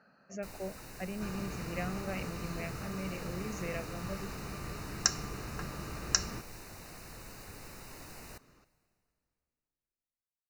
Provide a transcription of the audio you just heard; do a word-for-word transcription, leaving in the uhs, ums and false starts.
neza ko hari n'ibindi biranga imirimo ya kamere uwizera agomba gukora.